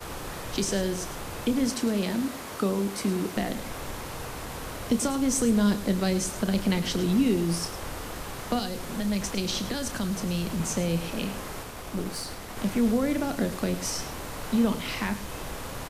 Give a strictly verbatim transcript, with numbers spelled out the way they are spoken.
She says, "It is two a.m., go to bed." It's obviously not advice that I can actually use, but the next day she does come to me and say, "Hey, Luce, if you're worried about earthquakes, you don't have